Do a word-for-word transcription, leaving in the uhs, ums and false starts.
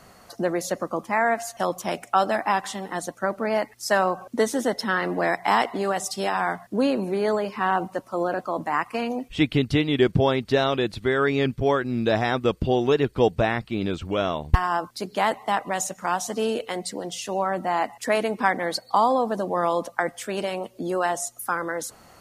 the reciprocal tariffs. He'll take other action as appropriate. So this is a time where at U S T R, we really have the political backing. She continued to point out it's very important to have the political backing as well. Uh, to get that reciprocity and to ensure that trading partners all over the world are treating U S farmers